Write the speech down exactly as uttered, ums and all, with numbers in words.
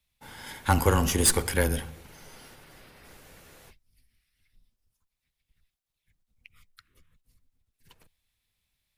Ancora non ci riesco a credere.